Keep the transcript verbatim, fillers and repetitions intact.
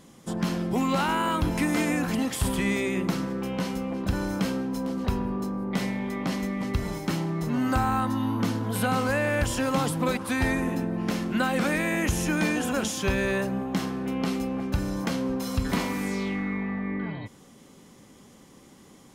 уламки їхніх стін. Нам залишилось пройти найвищу із вершин.